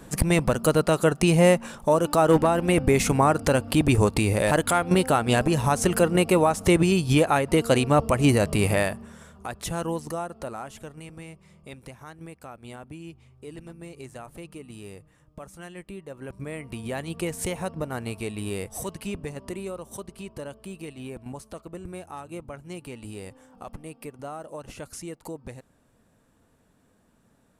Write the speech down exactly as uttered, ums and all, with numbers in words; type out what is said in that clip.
में बरकत अता करती है और कारोबार में बेशुमार तरक्की भी होती है। हर काम में कामयाबी हासिल करने के वास्ते भी ये आयत करीमा पढ़ी जाती है। अच्छा रोज़गार तलाश करने में, इम्तिहान में कामयाबी, इल्म में इजाफे के लिए, पर्सनालिटी डेवलपमेंट यानी कि सेहत बनाने के लिए, ख़ुद की बेहतरी और ख़ुद की तरक्की के लिए, मुस्तकबिल में आगे बढ़ने के लिए, अपने किरदार और शख्सियत को बेहतर